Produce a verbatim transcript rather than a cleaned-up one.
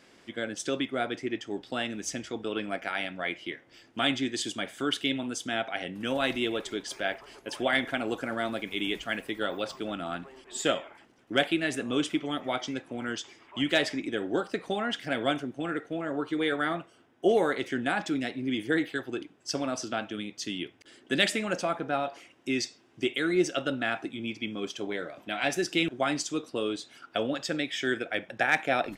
you're going to still be gravitated toward playing in the central building like I am right here. Mind you, this was my first game on this map. I had no idea what to expect. That's why I'm kind of looking around like an idiot trying to figure out what's going on. So, recognize that most people aren't watching the corners. You guys can either work the corners, kind of run from corner to corner, work your way around, or if you're not doing that, you need to be very careful that someone else is not doing it to you. The next thing I want to talk about is the areas of the map that you need to be most aware of. Now, as this game winds to a close, I want to make sure that I back out and